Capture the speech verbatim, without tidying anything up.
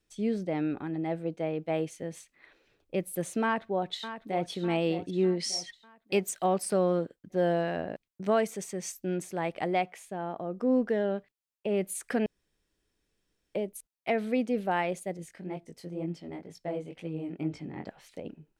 use them on an everyday basis. It's the smartwatch that you may use. It's also the voice assistants like Alexa or Google. It's con- it's every device that is connected to the internet is basically an Internet of Things.